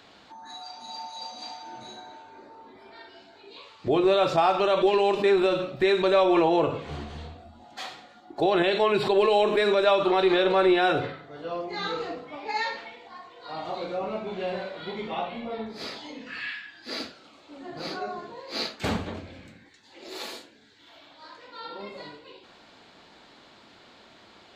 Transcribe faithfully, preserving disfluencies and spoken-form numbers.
बोल जरा साथ मेरा बोल, और तेज तेज बजाओ, बोलो और। कौन है कौन, इसको बोलो और तेज बजाओ, तुम्हारी मेहरबानी यार।